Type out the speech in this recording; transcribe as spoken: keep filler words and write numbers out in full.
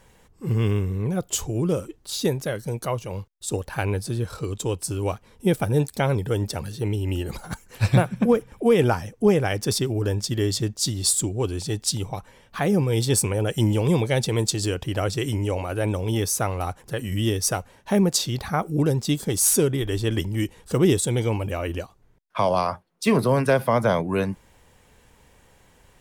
嗯，那除了现在跟高雄所谈的这些合作之外，因为反正刚刚你都已经讲了一些秘密了嘛，那 未, 未来未来这些无人机的一些技术或者一些计划，还有没有一些什么样的应用？因为我们刚才前面其实有提到一些应用嘛，在农业上啦，在渔业上，还有没有其他无人机可以涉猎的一些领域？可不可以也顺便跟我们聊一聊？好啊，基础中心在发展无人